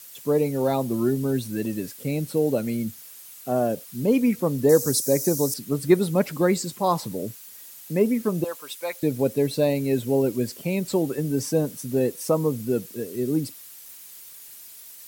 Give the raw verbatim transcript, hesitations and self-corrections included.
spreading around the rumors that it is canceled. I mean, uh, maybe from their perspective, let's let's give as much grace as possible. Maybe from their perspective, what they're saying is, well, it was canceled in the sense that some of the, at least